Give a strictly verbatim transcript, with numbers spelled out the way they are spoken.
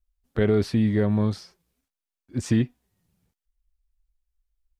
Pero si digamos, sí,